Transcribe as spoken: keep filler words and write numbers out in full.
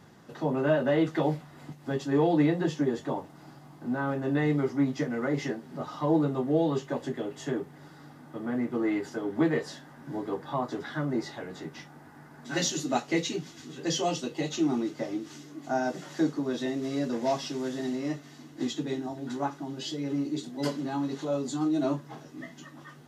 the corner there, they've gone. Virtually all the industry has gone. And now in the name of regeneration, the hole in the wall has got to go too. But many believe that with it will go part of Hanley's heritage. This was the back kitchen. This was the kitchen when we came. Uh, the cooker was in here, the washer was in here. There used to be an old rack on the ceiling. It used to pull up and down with your clothes on, you know.